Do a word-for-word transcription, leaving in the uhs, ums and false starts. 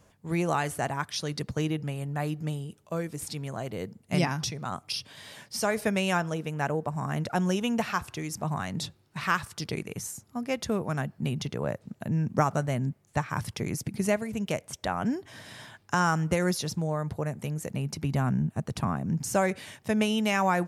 realised that actually depleted me and made me overstimulated and yeah. too much. So for me, I'm leaving that all behind. I'm leaving the have-tos behind. I have to do this. I'll get to it when I need to do it, and rather than the have-tos, because everything gets done. Um, there is just more important things that need to be done at the time. So for me now, I